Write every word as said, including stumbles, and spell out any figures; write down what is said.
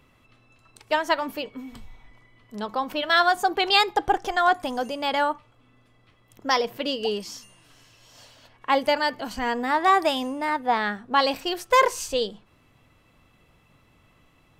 Vamos a confirmar. No confirmamos un pimiento porque no tengo dinero. Vale, frigis. Alternativo, o sea, nada de nada. Vale, hipster sí.